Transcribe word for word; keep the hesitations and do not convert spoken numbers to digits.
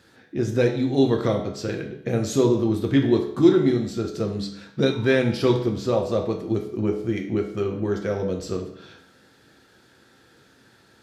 is that you overcompensated. And so there was the people with good immune systems that then choked themselves up with, with, with, the, with the worst elements of